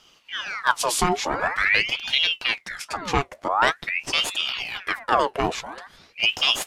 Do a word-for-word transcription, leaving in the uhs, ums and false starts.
It's essential that the making and actors contract the making safety and of any patient in case